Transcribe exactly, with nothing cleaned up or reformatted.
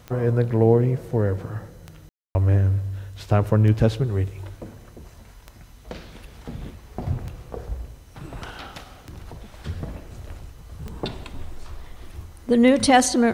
and the glory forever. Amen. It's time for a New Testament reading. The New Testament